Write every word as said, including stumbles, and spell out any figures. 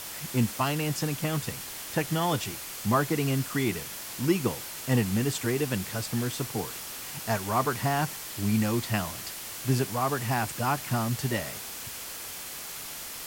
In finance and accounting, technology, marketing and creative, legal, and administrative and customer support. At Robert Half, we know talent. Visit robert half dot com today.